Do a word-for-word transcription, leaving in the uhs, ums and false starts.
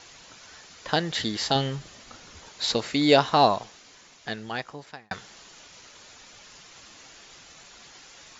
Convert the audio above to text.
Tan Chi Sung, Sophia Hall, and Michael Pham.